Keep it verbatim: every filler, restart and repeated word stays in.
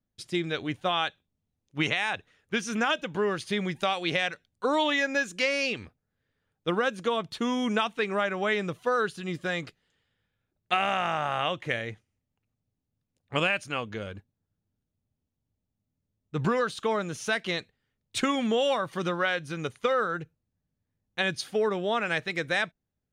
team that we thought we had. This is not the Brewers team we thought we had early in this game. The Reds go up two nothing right away in the first, and you think, ah, okay. Well, that's no good. The Brewers score in the second, two more for the Reds in the third, and it's four to one, and I think at that